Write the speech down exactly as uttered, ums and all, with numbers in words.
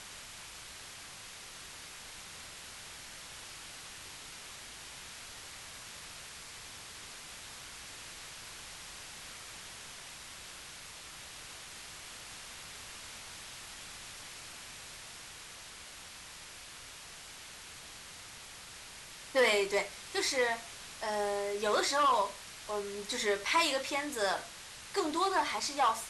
对对，就是呃，有的时候，嗯，就是拍一个片子，更多的还是要